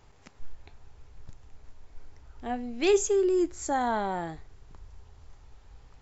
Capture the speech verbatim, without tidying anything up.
веселиться